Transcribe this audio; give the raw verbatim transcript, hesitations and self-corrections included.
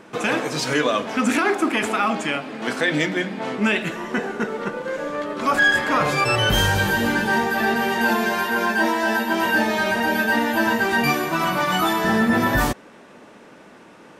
Wat, hè? Het is heel oud. Het ruikt ook echt oud, ja. Er ligt geen hint in? Nee. Prachtige kast.